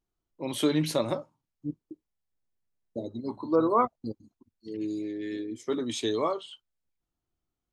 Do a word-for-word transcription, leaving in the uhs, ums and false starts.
Onu söyleyeyim sana. Yani din okulları var. Ee, şöyle bir şey var.